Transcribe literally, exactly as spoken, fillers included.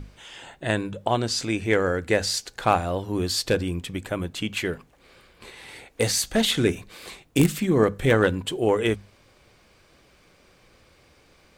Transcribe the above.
And honestly, here our guest, Kyle, who is studying to become a teacher. Especially if you're a parent or if